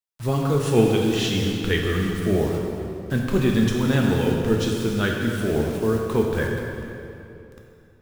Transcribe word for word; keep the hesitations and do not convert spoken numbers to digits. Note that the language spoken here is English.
Vanka folded a sheet of paper in four and put it into an envelope purchased the night before for a kopeck.